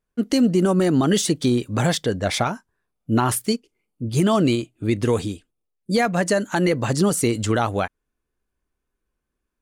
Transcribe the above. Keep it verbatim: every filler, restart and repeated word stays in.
अंतिम दिनों में मनुष्य की भ्रष्ट दशा, नास्तिक, घिनौनी, विद्रोही। यह भजन अन्य भजनों से जुड़ा हुआ है।